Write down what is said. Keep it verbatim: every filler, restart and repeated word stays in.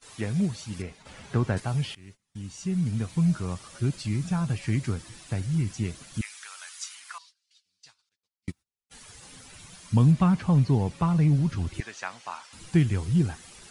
人物系列都在当时以鲜明的风格和绝佳的水准，在业界赢得了极高的评价和荣誉。萌发创作芭蕾舞主题的想法，对柳毅来